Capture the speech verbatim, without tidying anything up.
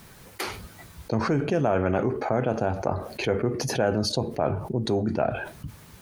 De sjuka larverna upphörde att äta, kröp upp till trädens toppar och dog där.